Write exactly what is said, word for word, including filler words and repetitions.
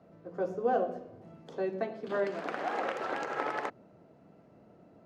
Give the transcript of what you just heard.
across the world. So thank you very much.